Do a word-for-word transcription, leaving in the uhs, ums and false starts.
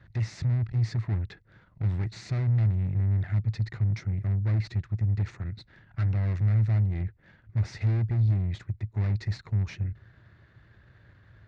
This small piece of wood, of which so many in an inhabited country are wasted with indifference and are of no value, must here be used with the greatest caution.